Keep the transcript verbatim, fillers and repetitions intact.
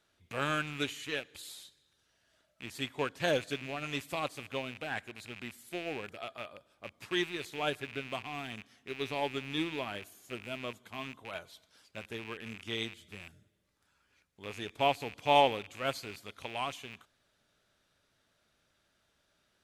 burn the ships. You see, Cortez didn't want any thoughts of going back. It was going to be forward. A, a, a previous life had been behind. It was all the new life for them of conquest that they were engaged in. Well, as the Apostle Paul addresses the Colossian